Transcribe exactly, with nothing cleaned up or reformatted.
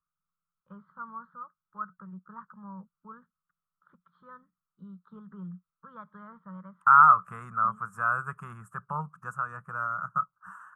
Es famoso por películas como Pulp Fiction y Kill Bill. Uy, ya tú debes saber eso. Ah, ok, no, sí. Pues ya desde que dijiste Pulp ya sabía que era